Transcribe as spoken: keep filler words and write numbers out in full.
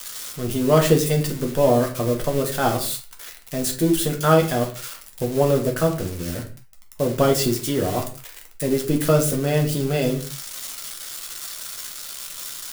when he rushes into the bar of a public house and scoops an eye out of one of the company there, or bites his ear off, it is because the man he made